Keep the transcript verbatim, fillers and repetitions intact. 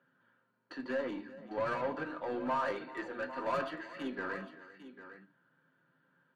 Today, Waraldin Olmai is a mythologic figure in